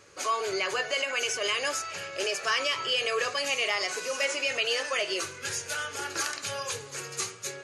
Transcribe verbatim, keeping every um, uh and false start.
Con la web de los venezolanos en España y en Europa en general. Así que un beso y bienvenidos por aquí.